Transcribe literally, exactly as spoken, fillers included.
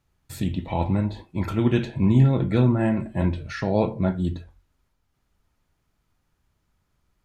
The department included Neil Gilman and Shaul Magid.